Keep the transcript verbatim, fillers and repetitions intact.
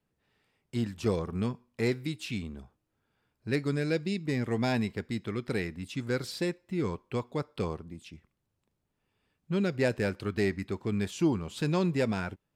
Il giorno è vicino. Leggo nella Bibbia in Romani capitolo tredici, versetti otto a quattordici. Non abbiate altro debito con nessuno, se non di amarvi,